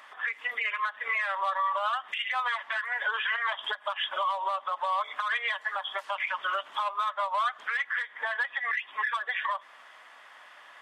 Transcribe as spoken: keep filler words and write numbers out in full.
Zeytin verilməsi meyarlarında işgal rəhbərinin özünün məsuliyyətdaşlığı hallar da var, idarə heyətinin məsuliyyətdaşlığı hallar da var. Böyük kreditlərdə ki, müşahidə şurası